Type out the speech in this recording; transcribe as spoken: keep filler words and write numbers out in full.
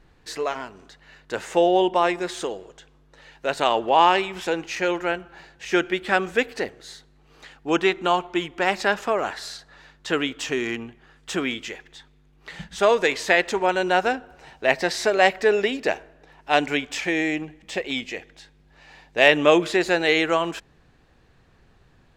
this land to fall by the sword, that our wives and children should become victims, would it not be better for us to return to Egypt? So they said to one another, let us select a leader and return to Egypt. Then Moses and Aaron